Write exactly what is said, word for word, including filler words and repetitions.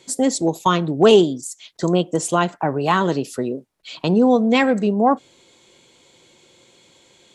Business will find ways to make this life a reality for you, and you will never be more